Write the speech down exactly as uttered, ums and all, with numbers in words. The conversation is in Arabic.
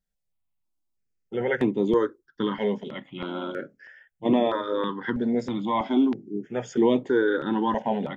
خلي بالك انت ذوقك طلع حلو في الاكل، وانا بحب الناس اللي ذوقها حلو، وفي نفس الوقت انا بعرف اعمل